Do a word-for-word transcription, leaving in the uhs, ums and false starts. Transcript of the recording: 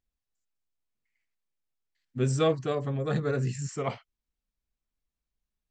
بالظبط اه، فالموضوع يبقى لذيذ الصراحه.